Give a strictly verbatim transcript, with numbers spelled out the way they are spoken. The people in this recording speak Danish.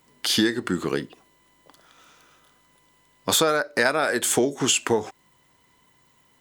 kirkebyggeri. Og så er der, er der et fokus på